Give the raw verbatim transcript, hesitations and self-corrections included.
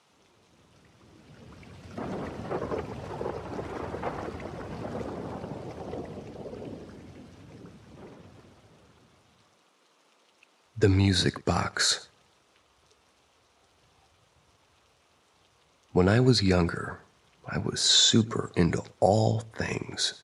The Music Box. When I was younger, I was super into all things